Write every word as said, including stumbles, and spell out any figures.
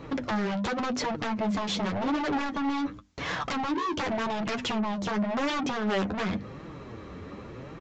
or donate to an organization that needed it more than you, or maybe you get money after you make you have no idea where it went.